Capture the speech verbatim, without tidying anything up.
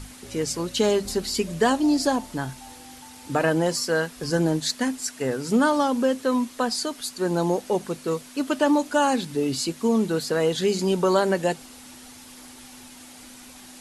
Те случаются всегда внезапно. Баронесса Зонненштадтская знала об этом по собственному опыту и потому каждую секунду своей жизни была наготове.